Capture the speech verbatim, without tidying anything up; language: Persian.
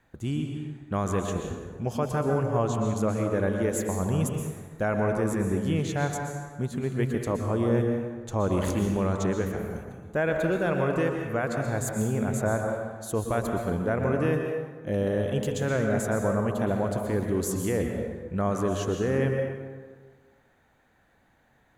دی نازل شده. مخاطب اون حاج میرزا حیدرعلی اصفهانی است. در مورد زندگی این شخص میتونید به کتاب‌های تاریخی مراجعه بفرمایید. در ابتدا در مورد وجه تصمیه این اثر صحبت بکنیم. در مورد اینکه چرا این اثر با نام کلمات فردوسیه نازل شده